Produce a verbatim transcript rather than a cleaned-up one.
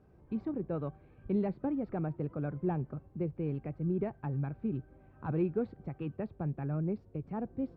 Y sobre todo, en las varias gamas del color blanco, desde el cachemira al marfil, abrigos, chaquetas, pantalones, echarpes